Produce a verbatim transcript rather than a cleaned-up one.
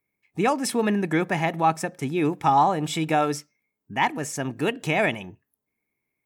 The oldest woman in the group ahead walks up to you, Paul, and she goes, "That was some good Karening."